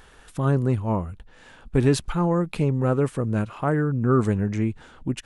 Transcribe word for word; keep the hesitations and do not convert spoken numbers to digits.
finely hard, but his power came rather from that higher nerve energy which